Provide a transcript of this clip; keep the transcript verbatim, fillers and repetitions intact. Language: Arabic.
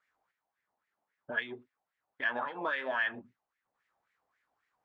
أيوه. يعني هم يعني